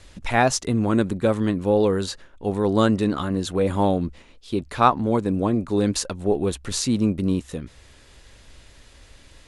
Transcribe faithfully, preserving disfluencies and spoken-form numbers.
passed in one of the government volors over London on his way home. He had caught more than one glimpse of what was proceeding beneath him.